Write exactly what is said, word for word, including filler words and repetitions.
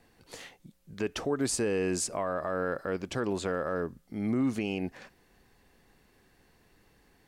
the tortoises are, are, or the turtles are, are moving